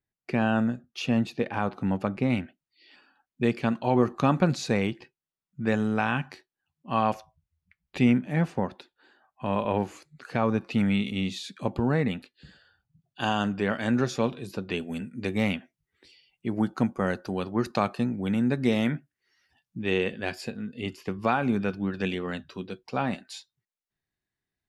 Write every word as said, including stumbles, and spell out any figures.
can change the outcome of a game. They can overcompensate the lack of team effort, of how the team is operating. And their end result is that they win the game. If we compare it to what we're talking, winning the game, the that's it's the value that we're delivering to the clients.